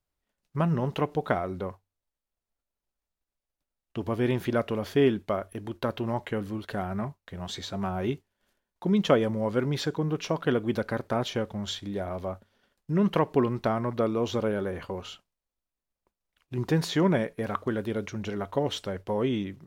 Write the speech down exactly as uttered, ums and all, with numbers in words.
Ma non troppo caldo. Dopo aver infilato la felpa e buttato un occhio al vulcano, che non si sa mai, cominciai a muovermi secondo ciò che la guida cartacea consigliava, non troppo lontano da Los Realejos. L'intenzione era quella di raggiungere la costa e poi